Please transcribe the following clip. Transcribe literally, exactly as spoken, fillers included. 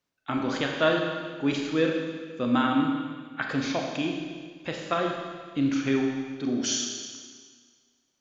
Amgylchiadau, gweithwyr, fy mam, ac yn llogi pethau unrhyw drws.